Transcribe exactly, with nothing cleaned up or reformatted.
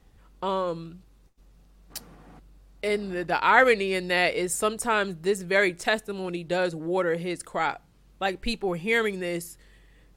Um, and the, the irony in that is sometimes this very testimony does water his crop. Like, people hearing this